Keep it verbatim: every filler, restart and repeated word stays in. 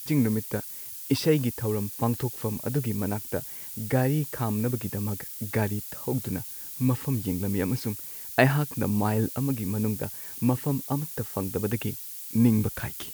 ꯆꯤꯡ ꯅꯨꯃꯤꯠꯇ ꯏꯁꯩꯒꯤ ꯊꯧꯔꯝ ꯄꯥꯡꯊꯣꯛꯐꯝ ꯑꯗꯨꯒꯤ ꯃꯅꯥꯛꯇ ꯒꯥꯔꯤ ꯈꯥꯝꯅꯕꯒꯤꯗꯃꯛ ꯒꯥꯔꯤ ꯊꯧꯗꯨꯅ ꯃꯐꯝ ꯌꯦꯡꯂꯝꯃꯤ ꯑꯃꯁꯨꯡ ꯑꯩꯍꯥꯛꯅ ꯃꯥꯏꯜ ꯑꯃꯒꯤ ꯃꯅꯨꯡꯗ ꯃꯐꯝ ꯑꯃꯠꯇ ꯐꯪꯗꯕꯗꯒꯤ ꯅꯤꯡꯕ ꯀꯥꯏꯈꯤ ꯫